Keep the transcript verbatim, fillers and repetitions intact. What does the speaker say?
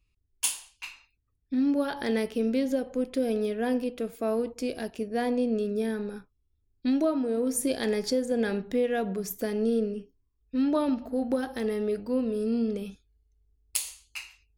Mbwa anakimbiza puto yenye rangi tofauti akidhani ni nyama. Mbwa mweusi anacheza na mpira bustanini. Mbwa mkubwa ana miguu minne.